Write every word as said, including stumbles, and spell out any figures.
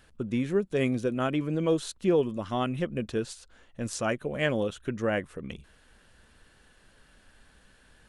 But these were things that not even the most skilled of the Han hypnotists and psychoanalysts could drag from me.